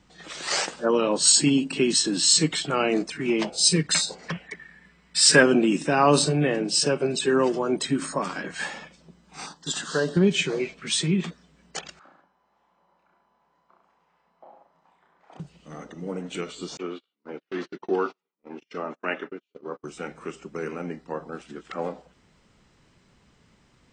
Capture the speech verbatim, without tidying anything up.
L L C, cases six nine three eight six, seventy thousand, and seven zero one two five. Mister Frankovich, you're ready to proceed. Uh, good morning, Justices. May it please the Court. My name is John Frankovich. I represent Crystal Bay Lending Partners, the appellant.